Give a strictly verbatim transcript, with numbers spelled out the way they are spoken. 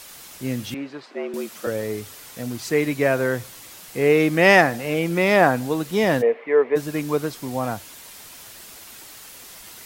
In Jesus' name we pray, and we say together, amen, amen. Well, again, if you're visiting with us, we want to